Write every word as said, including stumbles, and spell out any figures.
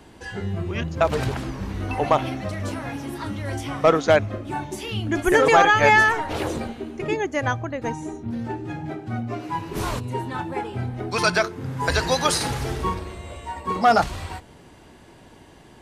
Buyut siapa itu? Omar. Barusan. Bener-bener nih orangnya. Dia kayak ngerjain aku deh guys. Gus ajak, ajak gua Gus. Kemana?